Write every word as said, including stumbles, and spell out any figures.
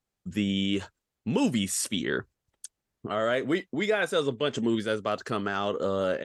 the movie sphere. All right, we we got ourselves a bunch of movies that's about to come out, uh,